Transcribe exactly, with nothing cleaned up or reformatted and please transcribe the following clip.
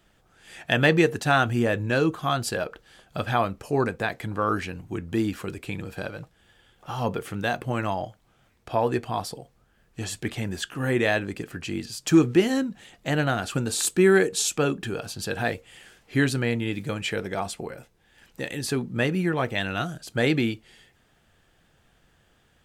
And maybe at the time he had no concept of how important that conversion would be for the kingdom of heaven. Oh, but from that point on, Paul the Apostle just became this great advocate for Jesus. To have been Ananias, when the Spirit spoke to us and said, hey, here's a man you need to go and share the gospel with. And so maybe you're like Ananias. Maybe